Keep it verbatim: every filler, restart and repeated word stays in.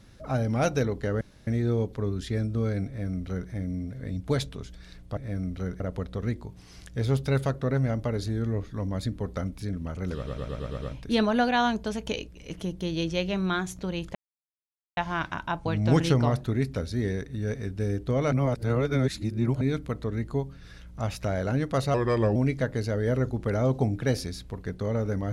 además de lo que ha venido produciendo en, en, en, en impuestos en, para Puerto Rico. Esos tres factores me han parecido los, los más importantes y los más relevantes. Y hemos logrado entonces que, que, que lleguen más turistas a, a Puerto Mucho Rico. Muchos más turistas, sí. De todas las nuevas de Puerto Rico, hasta el año pasado era la única que se había recuperado con creces, porque todas las demás